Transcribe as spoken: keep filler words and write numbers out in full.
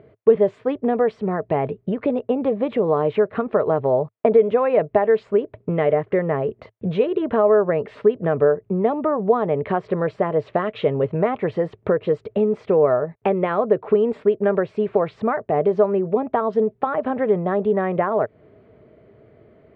With a Sleep Number smart bed, you can individualize your comfort level and enjoy a better sleep night after night. J D Power ranks Sleep Number number one in customer satisfaction with mattresses purchased in-store. And now the Queen Sleep Number C four smart bed is only one thousand five hundred ninety-nine dollars.